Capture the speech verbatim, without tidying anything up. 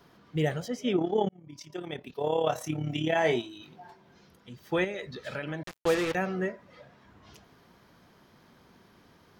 Mira, no sé si hubo un bichito que me picó así un día y, y fue, realmente fue de grande.